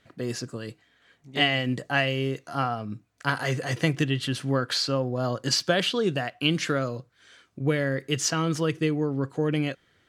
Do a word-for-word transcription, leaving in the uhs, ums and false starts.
basically. Yeah. And I, um, I, I think that it just works so well, especially that intro where it sounds like they were recording it